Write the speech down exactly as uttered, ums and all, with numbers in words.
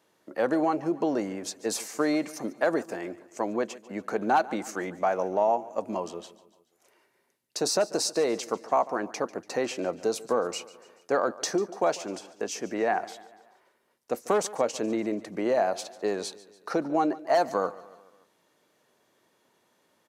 Everyone who believes is freed from everything from which you could not be freed by the law of Moses. To set the stage for proper interpretation of this verse, there are two questions that should be asked. The first question needing to be asked is, could one ever